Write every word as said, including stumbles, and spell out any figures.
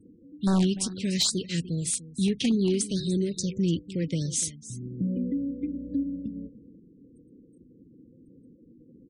You need to crush the apples. You can use the hammer technique for this.